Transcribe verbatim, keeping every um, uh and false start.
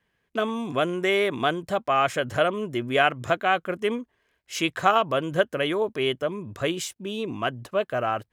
कृष्णं वन्दे मन्थपाशधरं दिव्यार्भकाकृतिं शिखाबन्धत्रयोपेतं भैष्मीमध्वकरार्चितम्।